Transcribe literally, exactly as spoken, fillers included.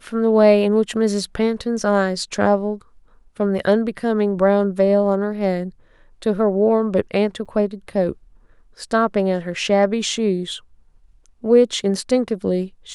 from the way in which Missus Panton's eyes traveled from the unbecoming brown veil on her head to her warm but antiquated coat, stopping at her shabby shoes, which, instinctively,